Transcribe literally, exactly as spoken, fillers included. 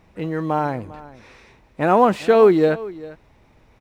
in your mind. And I want to show you